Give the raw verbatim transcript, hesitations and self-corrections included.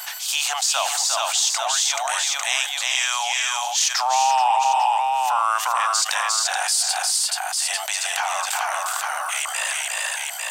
He himself will restore you and make you strong, firm, and steadfast. To him be the power, the power, the power. Amen. Amen.